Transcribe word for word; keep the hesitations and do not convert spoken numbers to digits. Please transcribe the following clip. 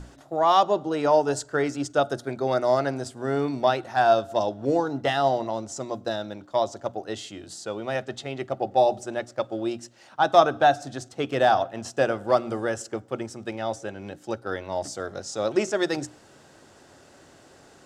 Probably all this crazy stuff that's been going on in this room might have uh, worn down on some of them and caused a couple issues. So we might have to change a couple bulbs the next couple weeks. I thought it best to just take it out instead of run the risk of putting something else in and it flickering all service. So at least everything's